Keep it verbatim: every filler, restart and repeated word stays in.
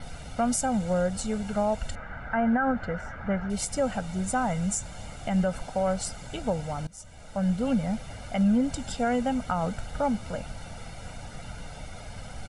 From some words you've dropped, I notice that you still have designs, and of course evil ones, on Dunya and mean to carry them out promptly.